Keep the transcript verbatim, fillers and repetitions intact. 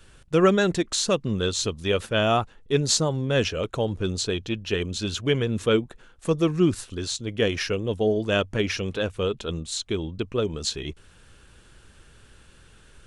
The romantic suddenness of the affair in some measure compensated James's womenfolk for the ruthless negation of all their patient effort and skilled diplomacy.